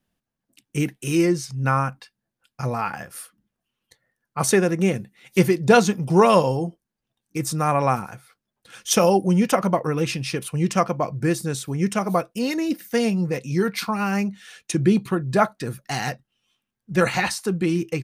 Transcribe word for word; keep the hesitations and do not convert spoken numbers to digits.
It is not alive. I'll say that again. If it doesn't grow, it's not alive. So when you talk about relationships, when you talk about business, when you talk about anything that you're trying to be productive at, there has to be a